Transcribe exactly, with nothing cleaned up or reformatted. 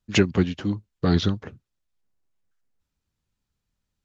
J'aime pas du tout, par exemple.